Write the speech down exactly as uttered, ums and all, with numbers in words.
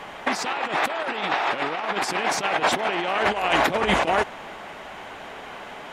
Inside the thirty, and Robinson inside the twenty-yard line. Cody Barton.